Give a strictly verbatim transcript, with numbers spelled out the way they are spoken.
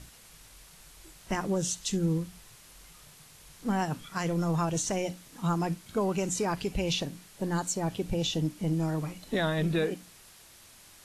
that was to, uh, I don't know how to say it, um, go against the occupation, the Nazi occupation in Norway. Yeah, and uh,